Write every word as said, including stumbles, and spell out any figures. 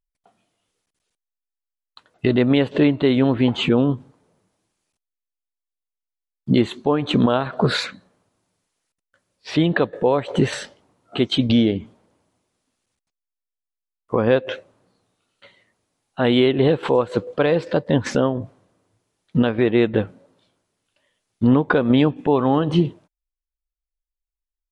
Jeremias trinta e um, vinte e um. Diz: põe-te marcos, finca postes que te guiem. Correto? Aí ele reforça: presta atenção na vereda, no caminho por onde